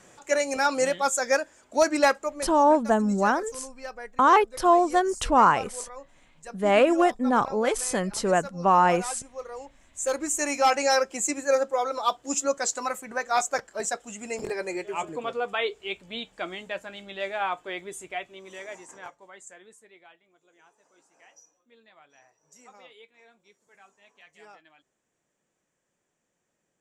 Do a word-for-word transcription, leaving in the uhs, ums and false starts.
करेंगे ना, मेरे पास अगर कोई भी लैपटॉप में told them once, I told them twice. They would not listen to advice. Service से रिगार्डिंग अगर किसी भी तरह से प्रॉब्लम आप पूछ लो, कस्टमर फीडबैक आज तक ऐसा कुछ भी नहीं मिलेगा नेगेटिव आपको। मतलब भाई एक भी कमेंट ऐसा नहीं मिलेगा आपको, एक भी शिकायत नहीं मिलेगा जिसमें आपको भाई सर्विस से रिगार्डिंग मतलब यहाँ से कोई शिकायत मिलने वाला है। जी हाँ। एक नजर हम गिफ्ट पे डालते हैं क्या क्या देने वाले।